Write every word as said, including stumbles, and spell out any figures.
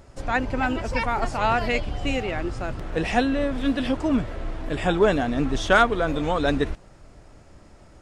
طبعا كمان ارتفاع اسعار هيك كثير يعني صار. الحل عند الحكومه. الحل وين يعني؟ عند الشعب ولا عند المو... عند